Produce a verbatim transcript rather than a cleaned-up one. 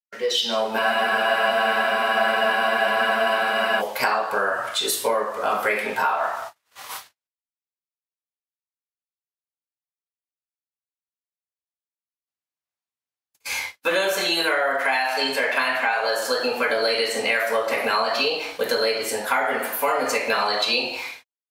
Traditional caliper, which is for uh, braking power. For those of you who are triathletes or time trialists looking for the latest in airflow technology with the latest in carbon performance technology,